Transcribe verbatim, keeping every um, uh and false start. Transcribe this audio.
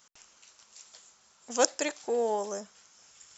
вот приколы